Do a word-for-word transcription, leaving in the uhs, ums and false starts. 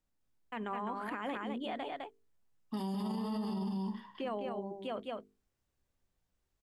là nó khá là ý nghĩa đấy. Ồ. Kiểu kiểu kiểu